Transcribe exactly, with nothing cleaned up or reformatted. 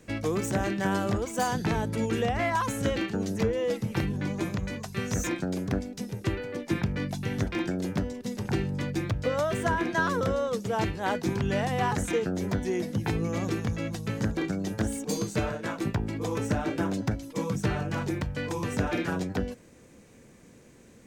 Hosanna, Hosanna, tous les à s'écouter. Hosanna, Hosanna, tous les à s'écouter vivant. Hosanna, Hosanna, Hosanna, Hosanna.